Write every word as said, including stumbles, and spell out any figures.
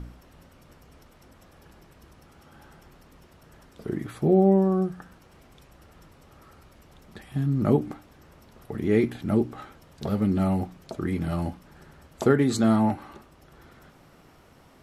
thirty-four, ten, nope, forty-eight, nope, eleven, no, three, no, thirties, no,